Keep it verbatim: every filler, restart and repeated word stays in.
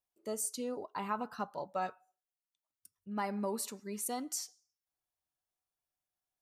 this to. I have a couple, but my most recent